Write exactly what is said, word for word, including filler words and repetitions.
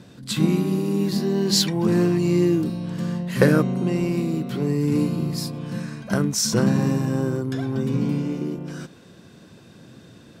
Jesus, will you help me please and send me